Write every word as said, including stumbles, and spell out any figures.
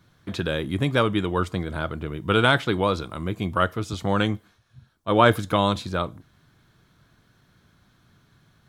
today. You think that would be the worst thing that happened to me, but it actually wasn't. I'm making breakfast this morning. My wife is gone. She's out